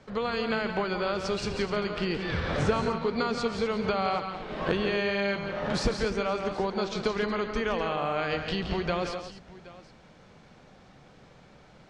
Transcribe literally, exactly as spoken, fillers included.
Bila je i najbolja, da se osjetio veliki zamor kod nas, s obzirom da je Srbija za razliku od nas čitavo vrijeme rotirala ekipu i dala su